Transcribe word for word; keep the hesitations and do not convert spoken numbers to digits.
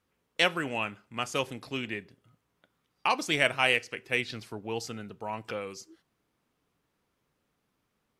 everyone, myself included, obviously had high expectations for Wilson and the Broncos.